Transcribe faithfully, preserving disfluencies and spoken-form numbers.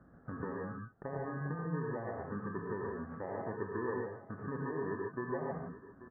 And then, Paul made a rock into the pillow and saw that the bill, and Smith noticed the rock.